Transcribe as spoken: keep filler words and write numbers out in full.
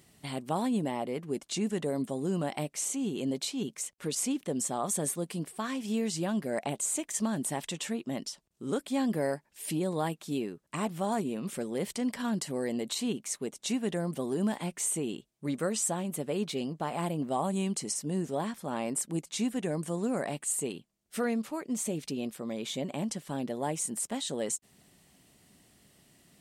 Had volume added with Juvederm Voluma X C in the cheeks, perceived themselves as looking five years younger at six months after treatment. Look younger, feel like you. Add volume for lift and contour in the cheeks with Juvederm Voluma X C. Reverse signs of aging by adding volume to smooth laugh lines with Juvederm Volure X C. For important safety information and to find a licensed specialist,